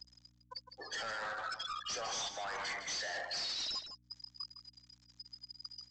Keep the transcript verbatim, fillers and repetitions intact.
just my two cents.